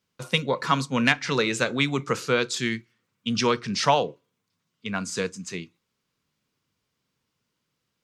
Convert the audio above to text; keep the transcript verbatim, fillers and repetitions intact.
I think what comes more naturally is that we would prefer to enjoy control in uncertainty.